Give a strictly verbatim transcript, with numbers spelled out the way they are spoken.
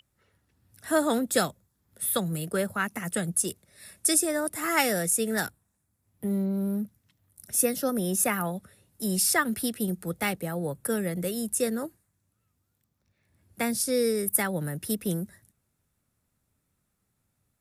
喝红酒、送玫瑰花大钻戒，这些都太恶心了。嗯，先说明一下哦，以上批评不代表我个人的意见哦。但是在我们批评